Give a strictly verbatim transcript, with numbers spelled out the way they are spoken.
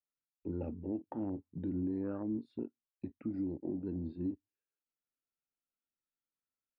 La brocante de Leernes est toujours organisée.